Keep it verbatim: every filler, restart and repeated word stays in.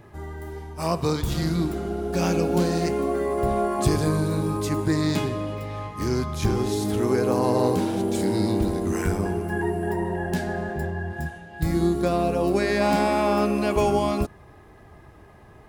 Oh, but you got away, didn't you, baby? You just threw it all to the ground. You got away, I never once